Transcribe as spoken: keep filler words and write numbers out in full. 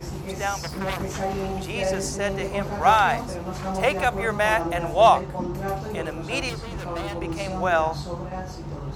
down before me. Jesus said to him, "Rise, take up your mat and walk." And immediately the man became well